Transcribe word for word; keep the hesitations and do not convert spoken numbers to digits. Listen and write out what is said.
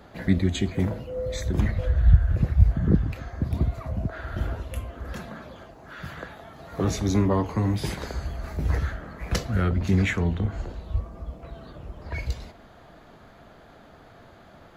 video çekeyim istedim. Burası bizim balkonumuz. Bayağı bir geniş oldu.